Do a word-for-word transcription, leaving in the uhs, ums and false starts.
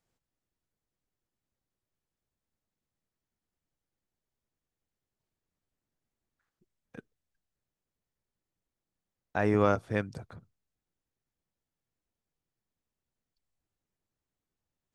ايوه فهمتك.